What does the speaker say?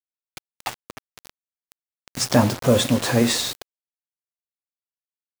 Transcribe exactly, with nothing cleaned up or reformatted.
It's down to personal taste.